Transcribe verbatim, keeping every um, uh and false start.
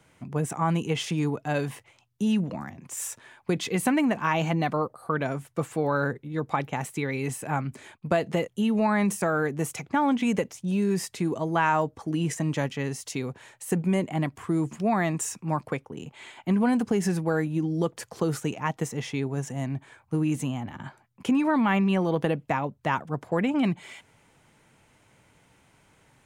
was on the issue of e-warrants, which is something that I had never heard of before your podcast series. Um, but that e-warrants are this technology that's used to allow police and judges to submit and approve warrants more quickly. And one of the places where you looked closely at this issue was in Louisiana. Can you remind me a little bit about that reporting? And